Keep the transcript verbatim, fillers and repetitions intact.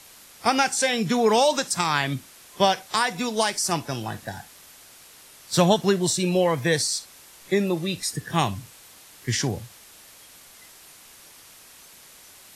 I'm not saying do it all the time, but I do like something like that. So hopefully we'll see more of this in the weeks to come, for sure.